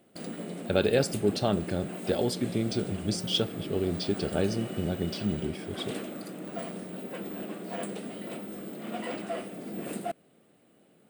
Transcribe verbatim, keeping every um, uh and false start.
Er war der erste Botaniker, der ausgedehnte und wissenschaftlich orientierte Reisen in Argentinien durchführte.